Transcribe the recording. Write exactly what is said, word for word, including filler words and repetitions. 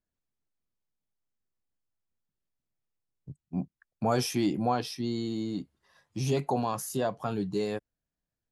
M- Moi, je suis, moi, je suis, j'ai commencé à apprendre le dev